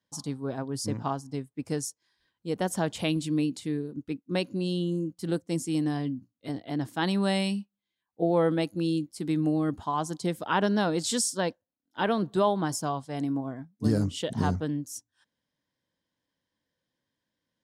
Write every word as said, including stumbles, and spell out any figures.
positive way. I would say mm. positive because, yeah, that's how it changed me to be, make me to look things in a in, in a funny way, or make me to be more positive. I don't know. It's just like I don't dwell myself anymore when yeah, shit yeah. happens.